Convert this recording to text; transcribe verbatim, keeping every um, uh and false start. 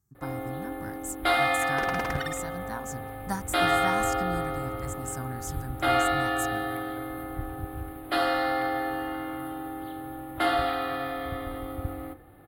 by the numbers. Let's start with thirty-seven thousand. That's the vast community of business owners who've embraced NetSuite.